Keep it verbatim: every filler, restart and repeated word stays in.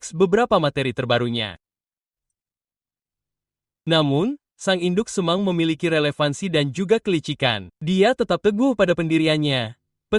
beberapa materi terbarunya. Namun, sang induk semang memiliki relevansi dan juga kelicikan. Dia tetap teguh pada pendiriannya.